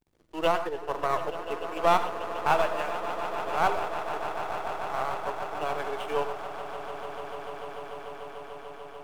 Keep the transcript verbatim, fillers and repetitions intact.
de forma objetiva a dañar natural, a una regresión